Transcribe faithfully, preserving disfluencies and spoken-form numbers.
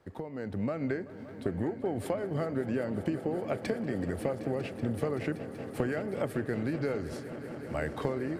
Comment Monday to a group of five hundred young people attending the First Washington Fellowship for Young African Leaders. My colleague